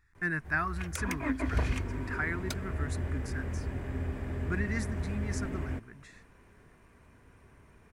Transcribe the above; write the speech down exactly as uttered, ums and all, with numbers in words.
and a thousand similar expressions entirely the reverse of good sense. But it is the genius of the language.